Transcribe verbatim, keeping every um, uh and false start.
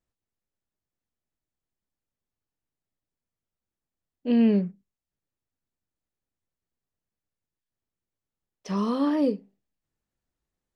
Ừ. Trời ơi.